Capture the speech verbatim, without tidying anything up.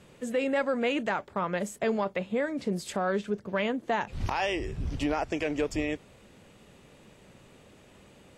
They never made that promise and want the Harringtons charged with grand theft. I do not think I'm guilty.